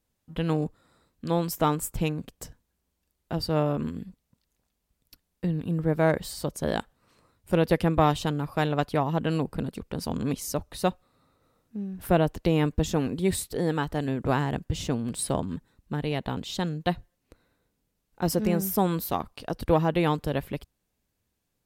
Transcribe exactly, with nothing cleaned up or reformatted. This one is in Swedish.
det nog någonstans tänkt alltså in, in reverse så att säga. För att jag kan bara känna själv att jag hade nog kunnat gjort en sån miss också. Mm. För att det är en person, just i och med att det nu då är en person som man redan kände. Alltså att mm. det är en sån sak. Att då hade jag inte reflekterat.